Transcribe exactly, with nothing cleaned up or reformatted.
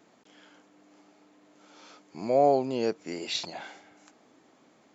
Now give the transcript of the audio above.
молния песня